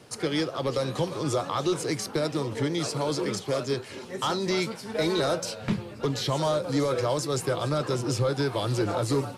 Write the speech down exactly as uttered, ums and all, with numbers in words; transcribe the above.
Aber dann kommt unser Adelsexperte und Königshausexperte Andi Englert. Und schau mal, lieber Klaus, was der anhat, das ist heute Wahnsinn. Also